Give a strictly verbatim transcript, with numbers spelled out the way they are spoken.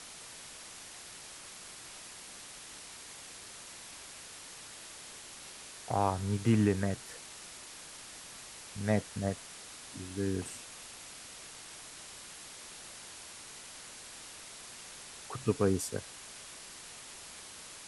Aa, Midilli net. Net net. Yüzde yüz. Kutup ayısı.